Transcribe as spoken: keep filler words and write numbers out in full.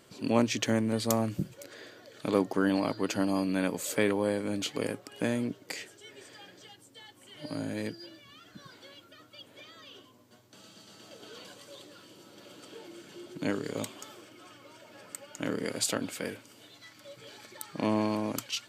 Once you turn this on, a little green light will turn on, and then it will fade away eventually, I think. Wait. There we go. There we go. It's starting to fade. Uh,